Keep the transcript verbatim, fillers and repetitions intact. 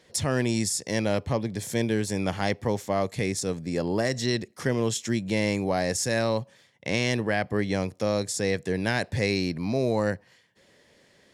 attorneys and uh, public defenders in the high-profile case of the alleged criminal street gang Y S L and rapper Young Thug say if they're not paid more,